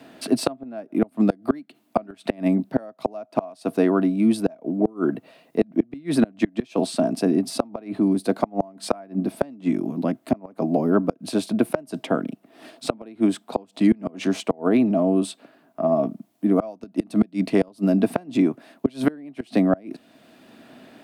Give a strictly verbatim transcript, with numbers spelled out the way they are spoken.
It's something that, you know, from the Greek understanding, parakletos, if they were to use that word, it would be used in a judicial sense. It's somebody who is to come alongside and defend you, like kind of like a lawyer, but it's just a defense attorney. Somebody who's close to you, knows your story, knows uh, you know all the intimate details, and then defends you, which is very interesting, right?